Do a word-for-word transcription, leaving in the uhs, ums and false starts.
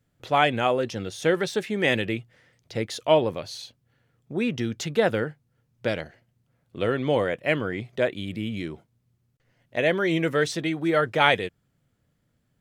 Apply knowledge in the service of humanity takes all of us. We do together better. Learn more at emory dot e d u. At Emory University, we are guided